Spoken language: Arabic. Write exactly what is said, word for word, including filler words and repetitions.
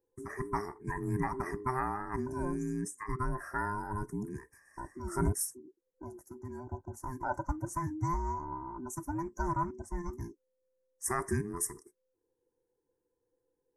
يعني مع بحبها مستريحة على طول. خلاص اكتب لي على بورسعيد. أعتقد بورسعيد مسافة من القاهرة لبورسعيد قد إيه؟ ساعتين مثلا.